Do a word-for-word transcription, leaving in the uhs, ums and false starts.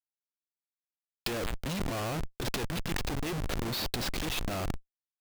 Der Bhima ist der wichtigste Nebenfluss des Krishna.